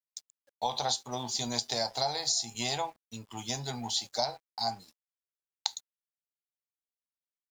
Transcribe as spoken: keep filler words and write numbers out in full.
Otras producciones teatrales siguieron, incluyendo el musical "Annie".